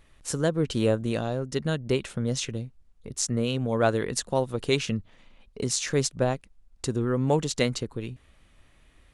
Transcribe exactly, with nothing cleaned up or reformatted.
Celebrity of the Isle did not date from yesterday. Its name, or rather its qualification, is traced back to the remotest antiquity.